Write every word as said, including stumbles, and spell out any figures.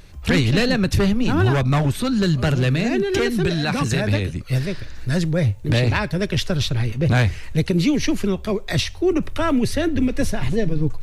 اي لا لا متفاهمين. هو ما وصل للبرلمان كان بالاحزاب هذه هذاك نجم نمشي معاك هذاك اشترى الشرعيه. لكن نجيو نشوف نلقاو اشكون بقى مساند من تسع احزاب هذوك.